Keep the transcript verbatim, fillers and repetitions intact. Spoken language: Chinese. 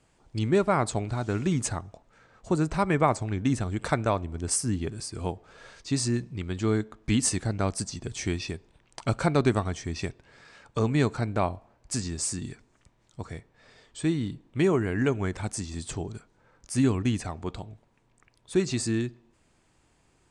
你没有办法从他的立场，或者是他没办法从你立场去看到你们的视野的时候，其实你们就会彼此看到自己的缺陷，呃，看到对方的缺陷，而没有看到自己的视野。OK， 所以没有人认为他自己是错的，只有立场不同。所以其实